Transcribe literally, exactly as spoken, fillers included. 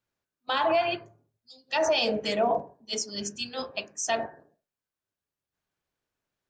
Margaret nunca se enteró de su destino exacto.